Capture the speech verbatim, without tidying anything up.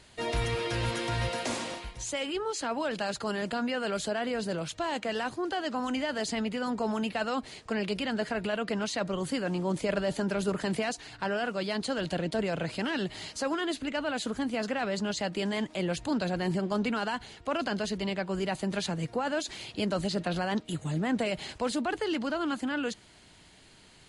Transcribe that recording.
Seguimos a vueltas con el cambio de los horarios de los P A C. La Junta de Comunidades ha emitido un comunicado con el que quieren dejar claro que no se ha producido ningún cierre de centros de urgencias a lo largo y ancho del territorio regional. Según han explicado, las urgencias graves no se atienden en los puntos de atención continuada, por lo tanto se tiene que acudir a centros adecuados y entonces se trasladan igualmente. Por su parte, el diputado nacional Luis